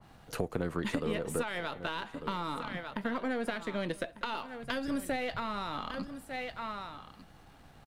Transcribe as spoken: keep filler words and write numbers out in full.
talking over each other yeah, a little bit. Sorry about that. Um, sorry about I forgot what I was actually going to say. Oh, I was going to say, um, I was going to say, um,